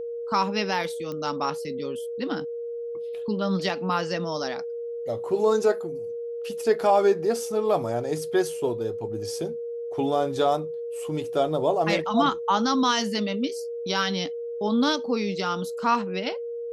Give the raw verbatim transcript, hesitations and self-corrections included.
kahve versiyonundan bahsediyoruz değil mi? Kullanılacak malzeme olarak. Ya kullanacak filtre kahve diye sınırlama. Yani espresso da yapabilirsin. Kullanacağın su miktarına bağlı. Amerikan... Hayır, ama ana malzememiz, yani ona koyacağımız kahve